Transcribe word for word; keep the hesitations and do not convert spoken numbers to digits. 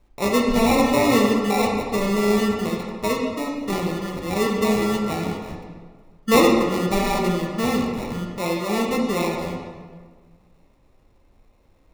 Every caravan back to management station and laid down fast. Most of the bad in the country, they were the dress.